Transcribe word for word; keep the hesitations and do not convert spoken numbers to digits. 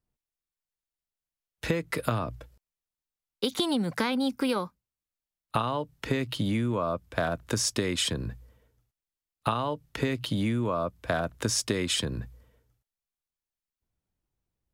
pick up. 駅に迎えに行くよ。I'll pick you up at the station. I'll pick you up at the station.